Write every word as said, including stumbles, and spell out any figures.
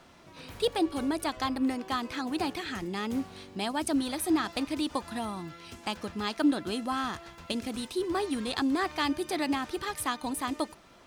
ที่เป็นผลมาจากการดำเนินการทางวินัยทหารนั้นแม้ว่าจะมีลักษณะเป็นคดีปกครองแต่กฎหมายกำหนดไว้ว่าเป็นคดีที่ไม่อยู่ในอำนาจการพิจารณาพิพากษาของศาลปก